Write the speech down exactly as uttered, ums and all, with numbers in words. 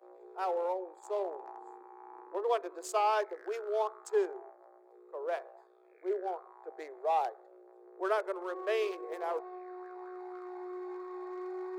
our own souls. We're going to decide that we want to correct. We want to be right. We're not going to remain in our